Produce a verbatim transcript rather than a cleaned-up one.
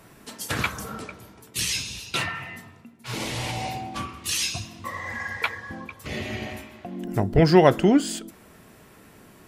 Alors, bonjour à tous.